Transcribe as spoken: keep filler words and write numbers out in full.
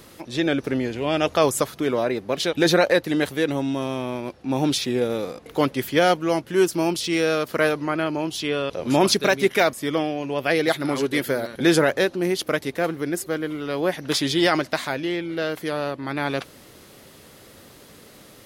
جينا البريمير جو نلقاو الصف طويل وعريض برشا. الاجراءات اللي ماخذينهم ما همش كونتيفيابل اون بلوس، ما همش معناها ما همش ما همش براتيكابل سيلون الوضعيه اللي احنا موجودين فيها. الاجراءات ماهيش براتيكابل بالنسبه للواحد باش يجي يعمل تحاليل في معناها